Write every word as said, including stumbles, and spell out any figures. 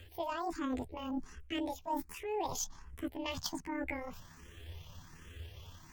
his eyes hard at man, and it was through it that the match was broke off.